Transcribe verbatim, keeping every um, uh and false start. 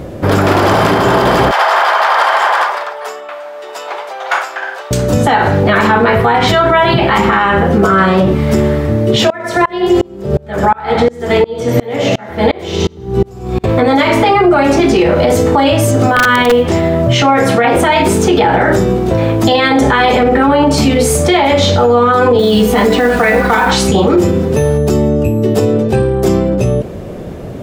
So now I have my fly shield ready, I have my shorts ready, the raw edges that I need to finish are finished. And the next thing I'm going to do is place my shorts right sides together, and I am going to stitch along the center front crotch seam.